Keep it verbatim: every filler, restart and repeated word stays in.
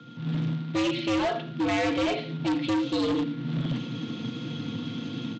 Wakefield, Meredith, and Christine.